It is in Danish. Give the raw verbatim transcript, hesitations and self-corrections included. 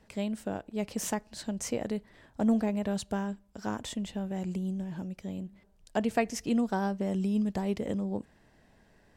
migræne før. Jeg kan sagtens håndtere det, og nogle gange er det også bare rart, synes jeg, at være alene, når jeg har migræne. Og det er faktisk endnu rarere at være alene med dig i det andet rum.